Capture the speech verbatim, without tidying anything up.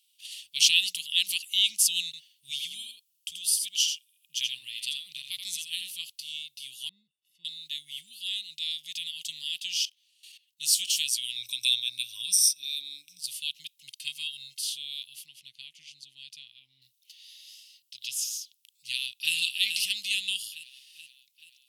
Wahrscheinlich doch einfach irgend so ein Wii U-to-Switch-Generator und da packen sie einfach die, die ROM von der Wii U rein und da wird dann automatisch eine Switch-Version, kommt dann am Ende raus, ähm, sofort mit, mit Cover und äh, auf, auf einer Cartridge und so weiter. Ähm, das, ja, also eigentlich haben die ja noch